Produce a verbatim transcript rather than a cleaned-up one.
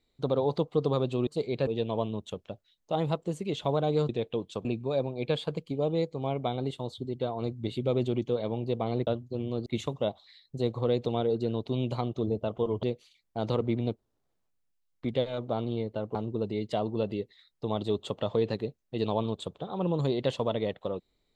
হতে পারে ওতপ্রোতভাবে জড়িত এটা, ওই যে নবান্ন উৎসবটা। তো আমি ভাবতেছি কি সবার আগে হয়তো একটা উৎসব লিখবো, এবং এটার সাথে কিভাবে তোমার বাঙালি সংস্কৃতিটা অনেক বেশি ভাবে জড়িত, এবং যে বাঙালি তার জন্য কৃষকরা যে ঘরে তোমার এই যে নতুন ধান তুলে তারপর ওঠে, আহ, ধরো বিভিন্ন পিঠা বানিয়ে তারপর ধানগুলা দিয়ে এই চালগুলা দিয়ে তোমার যে উৎসবটা হয়ে থাকে, এই যে নবান্ন উৎসবটা, আমার মনে হয় এটা সবার আগে অ্যাড করা উচিত।